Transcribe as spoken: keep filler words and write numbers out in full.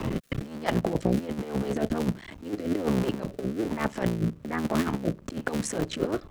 Theo ghi nhận của phóng viên vê o vê Giao thông, những tuyến đường bị ngập úng đa phần đang có hạng mục thi công sửa chữa